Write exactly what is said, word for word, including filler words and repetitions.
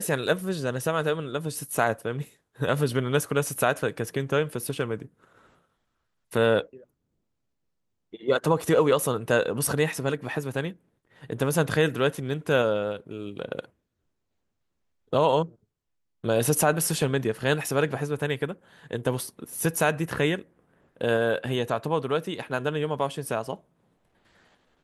يعني الافج انا سامع تقريبا الافج ست ساعات فاهمني. الافج بين الناس كلها ست ساعات في- كسكرين تايم في السوشيال ميديا. يعتبر كتير قوي اصلا. انت بص خليني احسبها لك بحسبه تانية. انت مثلا تخيل دلوقتي ان انت ال- اه اه ما ست ساعات بس السوشيال ميديا، فخلينا نحسبها لك بحسبه تانية كده. انت بص ست ساعات دي تخيل، آه هي تعتبر دلوقتي احنا عندنا اليوم اربعة وعشرين ساعه صح؟